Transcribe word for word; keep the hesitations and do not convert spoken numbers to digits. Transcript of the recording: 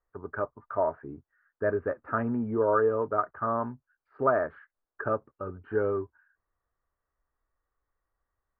of a cup of coffee. That is at tinyurl.com slash cup of joe